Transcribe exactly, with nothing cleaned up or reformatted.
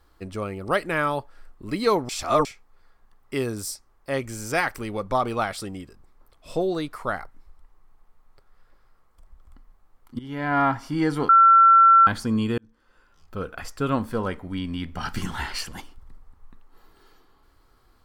enjoying. And right now, Lio Rush is exactly what Bobby Lashley needed. Holy crap. Yeah, he is what Lashley needed, but I still don't feel like we need Bobby Lashley.